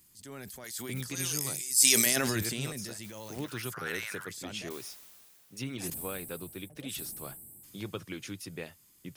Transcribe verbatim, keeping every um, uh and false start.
Ты не переживай. Вот уже проекция подключилась. День или два и дадут электричество. Я подключу тебя, и